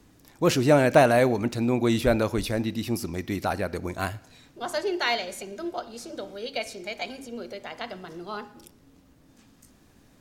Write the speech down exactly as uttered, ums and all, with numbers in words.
我首先要帶來我們城東國醫宣道會全體弟兄姊妹對大家的問安。我首先帶嚟城東國醫宣道會嘅全體弟兄姊妹對大家嘅問安。